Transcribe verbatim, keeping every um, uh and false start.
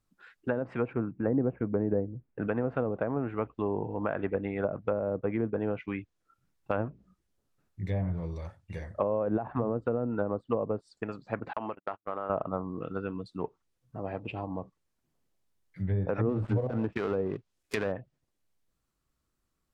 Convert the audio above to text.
لا نفسي بشوي، لاني بشوي البانيه دايما. البانيه مثلا لما بتعمل مش باكله مقلي بانيه، لا ب... بجيب البانيه مشوي. فاهم؟ جامد والله، جامد. اه اللحمه مثلا مسلوقه، بس في ناس بتحب تحمر اللحمه، انا لا، انا لازم مسلوق، انا ما بحبش احمر. بتحب الرز السمن تتمرن؟ فيه قليل كده يعني.